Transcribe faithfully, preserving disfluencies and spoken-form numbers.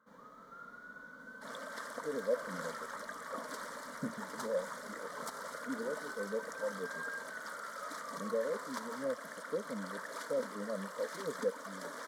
Рыбалка не работает. И давайте тогда поработать. Ну давайте заниматься потоком, вот каждый нам не хотелось, как